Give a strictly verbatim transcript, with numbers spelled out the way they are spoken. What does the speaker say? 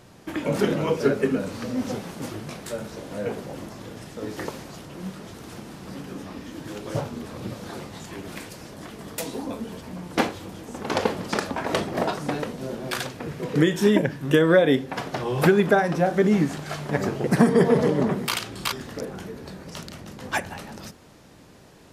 Michi, get ready. Really bad in Japanese.